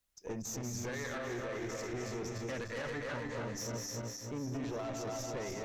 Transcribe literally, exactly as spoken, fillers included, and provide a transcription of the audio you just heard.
and sinceramente, at every conference, English classes say